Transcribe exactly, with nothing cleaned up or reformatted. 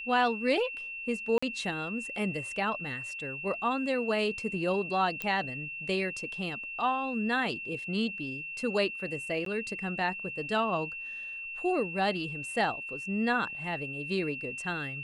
While Rick, his boy chums, and the Scoutmaster were on their way to the old log cabin, there to camp all night if need be, to wait for the sailor to come back with the dog, poor Ruddy himself was not having a very good time.